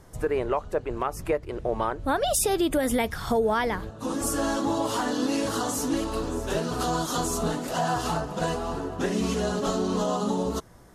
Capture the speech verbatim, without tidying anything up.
and locked up in Muscat in Oman. Mommy said it was like Hawala.